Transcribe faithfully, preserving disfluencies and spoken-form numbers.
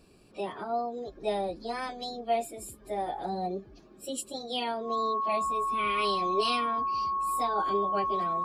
The old, the young me versus the uh, sixteen year old me versus how I am now. So I'm working on